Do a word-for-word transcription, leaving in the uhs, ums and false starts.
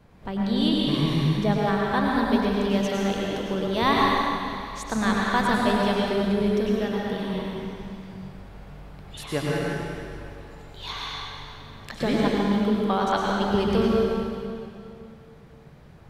Pagi jam delapan sampai jam tiga sore itu kuliah, setengah empat sampai jam tujuh itu sudah latihan. Setiap hari? Ya, kecuali Sabtu Minggu. Kalau Sabtu Minggu itu